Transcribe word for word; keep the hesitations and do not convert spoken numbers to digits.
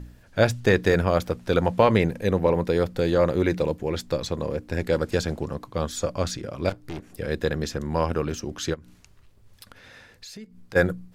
S T T:n haastattelema P A Min edunvalvontajohtaja Jaana Ylitalo puolesta sanoi, että he käyvät jäsenkunnan kanssa asiaa läpi ja etenemisen mahdollisuuksia. Sitten